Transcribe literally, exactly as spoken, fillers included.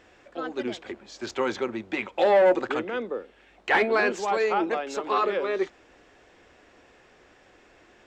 All the newspapers. This story's going to be big all over the country. Remember, gangland slaying, rips apart Atlantic.